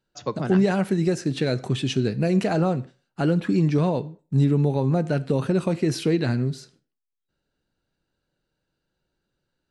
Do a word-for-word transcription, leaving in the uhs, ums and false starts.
بکنن. اون یه حرف دیگه است که چقدر کشته شده، نه اینکه الان الان تو اینجاها نیرو مقاومت در داخل خاک اسرائیل هنوز